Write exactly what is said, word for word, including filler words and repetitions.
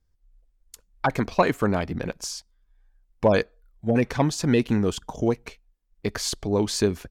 I can play for ninety minutes, but when it comes to making those quick, explosive